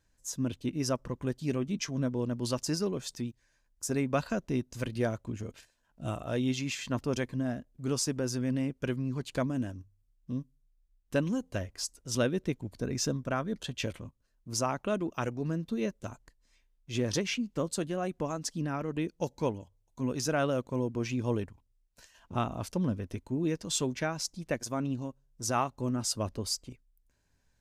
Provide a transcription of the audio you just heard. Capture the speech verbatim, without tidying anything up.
smrti i za prokletí rodičů nebo, nebo za cizoložství. Se dej bacha, ty tvrďáku, že? A, a Ježíš na to řekne, kdo si bez viny, první hoď kamenem. Hm? Tenhle text z Levitiku, který jsem právě přečetl, v základu argumentuje tak, že řeší to, co dělají pohanský národy okolo, okolo Izraele, okolo božího lidu. A, a v tom Levitiku je to součástí takzvaného zákona svatosti.